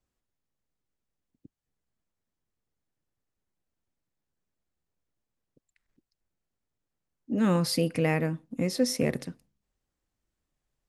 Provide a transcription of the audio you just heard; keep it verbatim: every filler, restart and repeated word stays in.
No, sí, claro, eso es cierto.